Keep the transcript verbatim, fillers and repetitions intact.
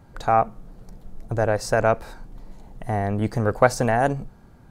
top that I set up, and you can request an ad.